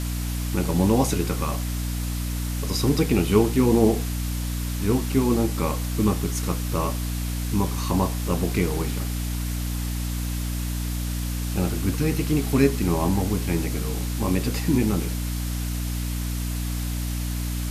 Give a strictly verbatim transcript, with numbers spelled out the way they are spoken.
なんか物忘れとか、あとその時の状況の状況をなんかうまく使ったうまくはまったボケが多いじゃん。なんか具体的にこれっていうのはあんま覚えてないんだけど、まあめっちゃ天然なんだよ。